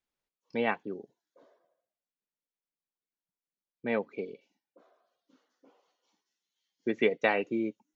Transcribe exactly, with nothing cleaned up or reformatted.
ไม่อยากอยู่ไม่โอเคคือเสียใจที่